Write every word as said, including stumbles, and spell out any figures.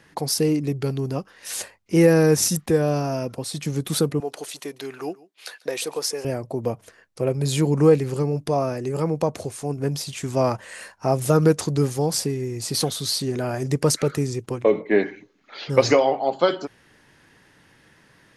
conseille les bananas. Et euh, si t'as, bon, si tu veux tout simplement profiter de l'eau, ben, je te conseillerais un Koba. Dans la mesure où l'eau, elle est vraiment pas, elle est vraiment pas profonde, même si tu vas à vingt mètres de vent, c'est, c'est sans souci. Elle a, elle dépasse pas tes épaules. Ok. Parce Ouais. qu'en en fait,